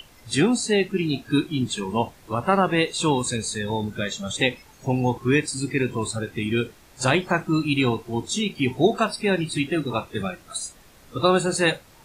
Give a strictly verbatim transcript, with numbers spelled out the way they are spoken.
純正クリニック院長の渡辺翔先生をお迎えしまして、今後増え続けるとされている在宅医療と地域包括ケアについて伺ってまいります。渡辺先生、